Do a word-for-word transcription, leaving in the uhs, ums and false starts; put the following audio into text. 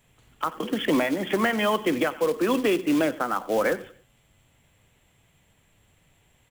Αυτό τι σημαίνει? Σημαίνει ότι διαφοροποιούνται οι τιμές αναχώρες